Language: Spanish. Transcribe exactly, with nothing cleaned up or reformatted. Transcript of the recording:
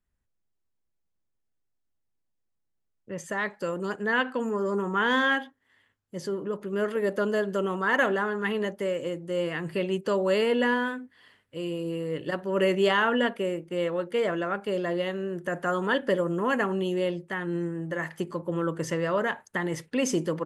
Exacto, no, nada como Don Omar, eso, los primeros reggaetón de Don Omar hablaban, imagínate, eh, de Angelito Abuela, eh, la pobre diabla, que, que, ok, hablaba que la habían tratado mal, pero no era un nivel tan drástico como lo que se ve ahora, tan explícito.